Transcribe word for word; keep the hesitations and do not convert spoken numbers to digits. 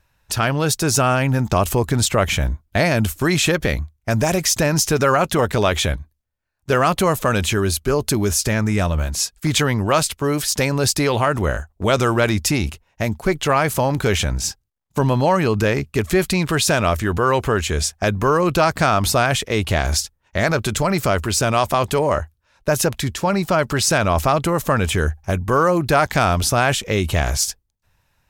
Timeless design and thoughtful construction, and free shipping, and that extends to their outdoor collection. Their outdoor furniture is built to withstand the elements, featuring rust-proof stainless steel hardware, weather-ready teak, and quick-dry foam cushions. For Memorial Day, get fifteen percent off your Burrow purchase at burrow.com slash ACAST and up to twenty-five percent off outdoor. That's up to twenty-five percent off outdoor furniture at burrow.com slash ACAST.